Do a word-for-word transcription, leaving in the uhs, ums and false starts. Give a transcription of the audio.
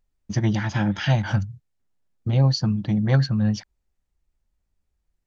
这个压榨的太狠，没有什么对，没有什么人想。